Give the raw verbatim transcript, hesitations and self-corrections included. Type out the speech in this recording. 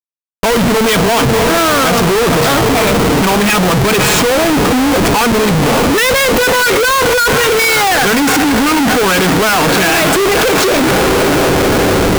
Oh, you can only have one. That's a rule. You can only have one. But it's so cool, it's unbelievable. Maybe put more gloves up in here. There needs to be room for it as well. Okay, to the kitchen.